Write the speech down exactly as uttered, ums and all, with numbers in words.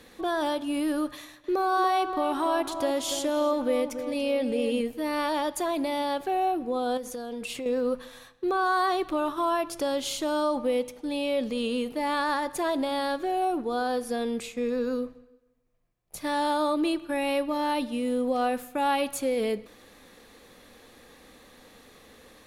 But you, my poor heart does show it clearly that I never was untrue. My poor heart does show it clearly that I never was untrue. Tell me, pray, why you are frighted.